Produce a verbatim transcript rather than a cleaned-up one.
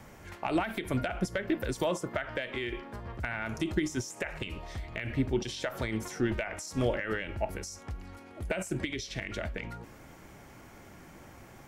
I like it from that perspective, as well as the fact that it um, decreases stacking and people just shuffling through that small area in Office. That's the biggest change, I think.